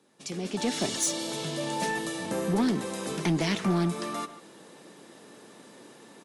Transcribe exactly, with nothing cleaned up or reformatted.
to make a difference. One, and that one